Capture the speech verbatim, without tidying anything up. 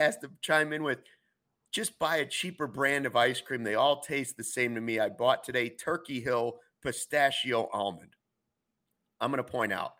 has to chime in with, just buy a cheaper brand of ice cream. They all taste the same to me. I bought today Turkey Hill Pistachio Almond. I'm going to point out,